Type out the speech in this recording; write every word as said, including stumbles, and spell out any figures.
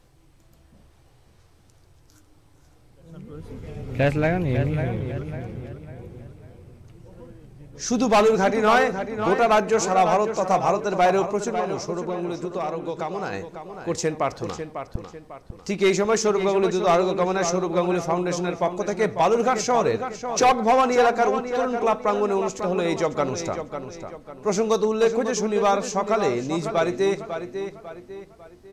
Flash लगा नहीं শুধু বালুর ঘাটি নয় গোটা রাজ্য সারা ভারত তথা ভারতের বাইরেও প্রচুর মানুষ সৌরভ গাঙ্গুলির দ্রুত আরোগ্য কামনায় করছেন প্রার্থনা। ঠিক এই সময় সৌরভ গাঙ্গুলির দ্রুত আরোগ্য কামনায় সৌরভ গাঙ্গুলি ফাউন্ডেশনের পক্ষ থেকে বালুরঘাট শহরের চক ভবানী এলাকার উত্তরণ ক্লাব প্রাঙ্গণে অনুষ্ঠিত হলো এই যজ্ঞানুষ্ঠান। প্রসঙ্গত উল্লেখ্য যে শনিবার সকালে নিজ বাড়িতে